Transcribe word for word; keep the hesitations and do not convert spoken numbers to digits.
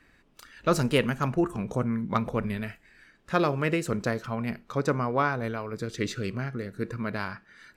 เราสังเกตไหมคำพูดของคนบางคนเนี่ยนะถ้าเราไม่ได้สนใจเขาเนี่ยเขาจะมาว่าอะไรเราเราจะเฉยๆมากเลยคือธรรมดา